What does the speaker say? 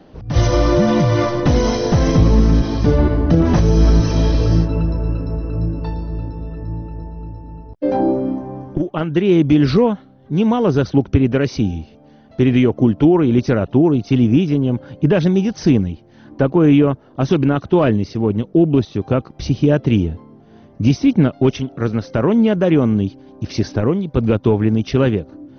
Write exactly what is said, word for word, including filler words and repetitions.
У Андрея Бельжо немало заслуг перед Россией, перед ее культурой, литературой, телевидением и даже медициной, такой ее особенно актуальной сегодня областью, как психиатрия. Действительно очень разносторонне одаренный и всесторонне подготовленный человек.